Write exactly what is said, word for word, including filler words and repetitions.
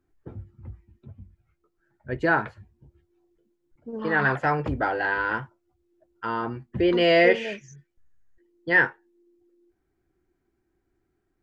Được chưa? Khi nào làm xong thì bảo là um, finish, finish. Nha.